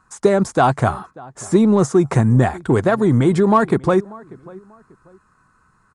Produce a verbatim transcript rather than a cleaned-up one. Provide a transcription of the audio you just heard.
Stamps dot com. Seamlessly connect with every major marketplace.